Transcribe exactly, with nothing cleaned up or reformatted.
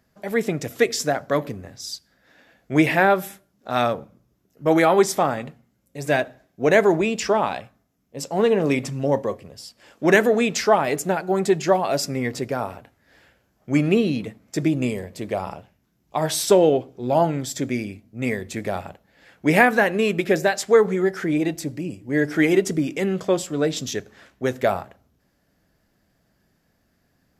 everything to fix that brokenness. We have, uh, but we always find is that whatever we try is only going to lead to more brokenness. Whatever we try, it's not going to draw us near to God. We need to be near to God. Our soul longs to be near to God. We have that need because that's where we were created to be. We were created to be in close relationship with God.